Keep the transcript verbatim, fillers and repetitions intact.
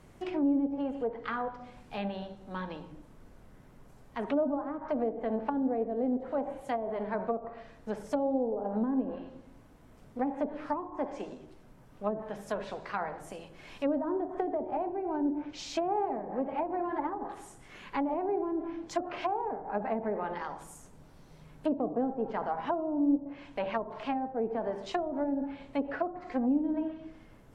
Communities without any money. As global activist and fundraiser Lynn Twist says in her book, The Soul of Money, reciprocity was the social currency. It was understood that everyone shared with everyone else, and everyone took care of everyone else. People built each other homes, they helped care for each other's children, they cooked communally,